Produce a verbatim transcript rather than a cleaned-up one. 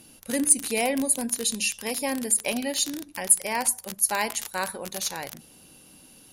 Prinzipiell muss man zwischen Sprechern des Englischen als Erst- und Zweitsprache unterscheiden.